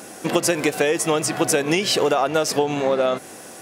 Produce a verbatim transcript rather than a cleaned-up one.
Prozent gefällt es, neunzig Prozent nicht oder andersrum oder